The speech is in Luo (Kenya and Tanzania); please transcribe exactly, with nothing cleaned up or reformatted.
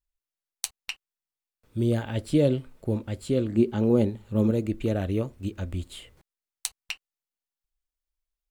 Mia achiel kuom achiel gi ang'wen romre gi piero ariyo gi abich.